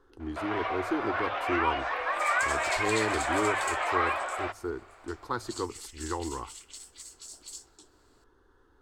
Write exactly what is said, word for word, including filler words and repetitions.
New Zealand. They certainly got to um, uh, Japan and Europe. It's a, it's a, a classic of its genre.